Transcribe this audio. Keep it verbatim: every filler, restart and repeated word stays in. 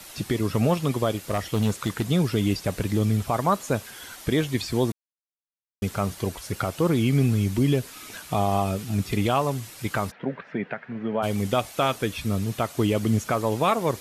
теперь уже можно говорить, прошло несколько дней, уже есть определенная информация, прежде всего конструкции, которые именно и были а, материалом реконструкции так называемой, достаточно, ну такой, я бы не сказал варвар,